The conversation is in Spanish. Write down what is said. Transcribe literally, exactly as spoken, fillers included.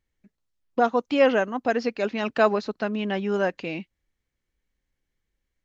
bajo tierra, ¿no? Parece que al fin y al cabo eso también ayuda a que